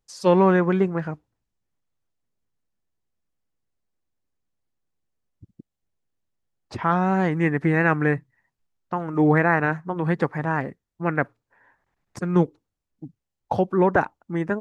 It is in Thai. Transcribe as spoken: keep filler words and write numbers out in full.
โซโล่เลเวลลิ่งไหมครับใช่เนี่ยเดี๋ยวพี่แนะนำเลยต้องดูให้ได้นะต้องดูให้จบให้ได้มันแบบสนุกครบรสอ่ะมีตั้ง